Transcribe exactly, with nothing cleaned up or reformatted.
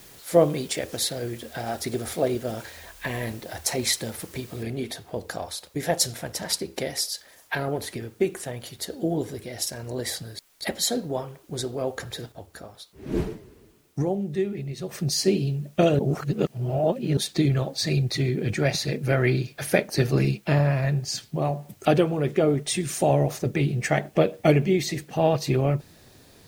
from each episode uh, to give a flavour and a taster for people who are new to the podcast. We've had some fantastic guests, and I want to give a big thank you to all of the guests and the listeners. Episode one was a welcome to the podcast. Wrongdoing is often seen, uh, do not seem to address it very effectively. And, well, I don't want to go too far off the beaten track, but an abusive party or